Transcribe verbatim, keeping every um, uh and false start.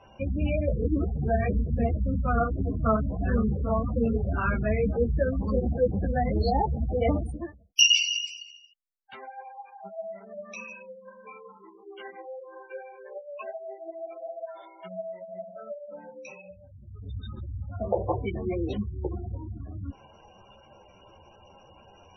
Very special for us because um, dolphins are very different in Switzerland. Yes, yes. It's me.